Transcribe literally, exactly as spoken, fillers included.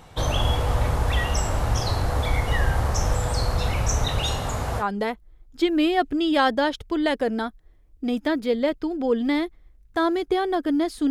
आंदा ऐ जे में अपनी यादाश्त भुल्लै करनां, नेईं तां जेल्लै तूं बोलना ऐं तां में ध्याना कन्नै सुननी आं।